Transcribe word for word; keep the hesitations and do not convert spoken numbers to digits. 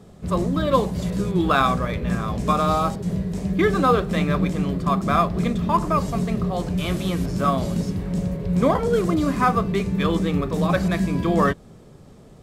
It's a little too loud right now, but uh, here's another thing that we can talk about. We can talk about something called ambient zones. Normally when you have a big building with a lot of connecting doors,